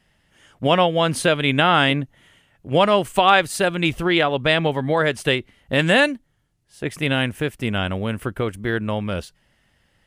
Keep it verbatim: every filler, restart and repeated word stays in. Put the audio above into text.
one oh one seventy-nine, one oh five seventy-three Alabama over Morehead State, and then sixty-nine fifty-nine, a win for Coach Beard and Ole Miss.